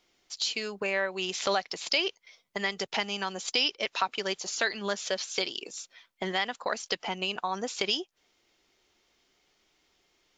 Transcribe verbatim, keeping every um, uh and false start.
to where we select a state, and then depending on the state, it populates a certain list of cities. And then, of course, depending on the city,